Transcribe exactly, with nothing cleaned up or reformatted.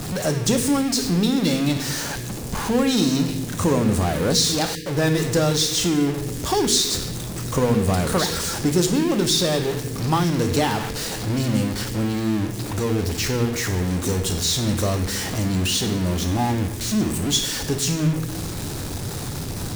a different meaning pre-coronavirus yep. than it does to post-coronavirus. Correct. Because we would have said, mind the gap, meaning when you go to the church or you go to the synagogue and you sit in those long pews, that you